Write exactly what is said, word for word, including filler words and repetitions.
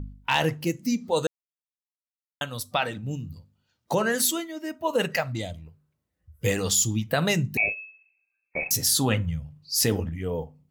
arquetipo de humanos para el mundo, con el sueño de poder cambiarlo. Pero súbitamente, ese sueño se volvió